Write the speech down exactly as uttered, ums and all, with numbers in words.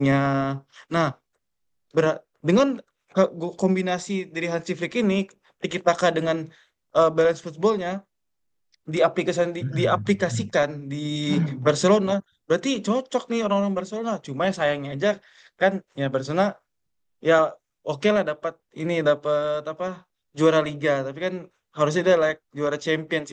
Nah, ber- dengan ke- go- kombinasi dari Hansi Flick ini, Tiki Taka dengan eh, balance footballnya diaplikasikan di, diaplikasikan di Barcelona, berarti cocok nih orang-orang Barcelona. Cuma ya sayangnya aja kan ya Barcelona ya oke lah dapat ini dapat apa juara Liga, tapi kan harusnya dia like juara Champions